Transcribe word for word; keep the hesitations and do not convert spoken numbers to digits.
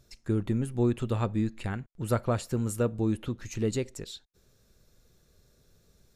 gördüğümüz boyutu daha büyükken uzaklaştığımızda boyutu küçülecektir.